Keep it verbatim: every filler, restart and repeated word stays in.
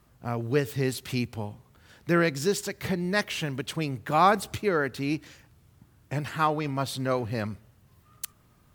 uh, with his people. There exists a connection between God's purity and how we must know him.